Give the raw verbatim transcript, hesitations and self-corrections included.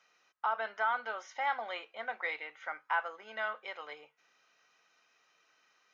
Abbandondo's family immigrated from Avellino, Italy.